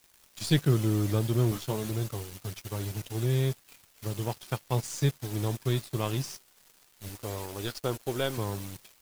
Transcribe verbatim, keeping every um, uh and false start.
Tu sais que le lendemain ou le surlendemain, quand, quand tu vas y retourner, tu vas devoir te faire penser pour une employée de Solaris. Donc, euh, on va dire que c'est pas un problème. euh,